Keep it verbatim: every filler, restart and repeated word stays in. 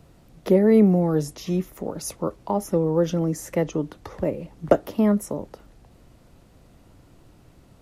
Gary Moore's G-Force were also originally scheduled to play, but cancelled.